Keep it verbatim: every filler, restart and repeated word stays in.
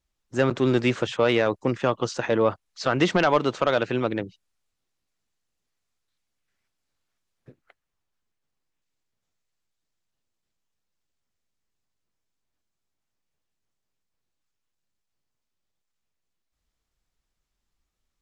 زي ما تقول نضيفة شوية أو يكون فيها قصة حلوة، بس ما عنديش مانع برضه أتفرج على فيلم أجنبي.